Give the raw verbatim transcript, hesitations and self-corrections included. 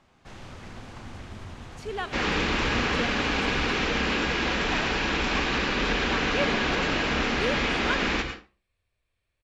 ছিলাম